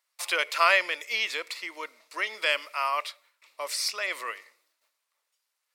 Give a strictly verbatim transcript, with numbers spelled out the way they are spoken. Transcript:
After a time in Egypt, he would bring them out of slavery.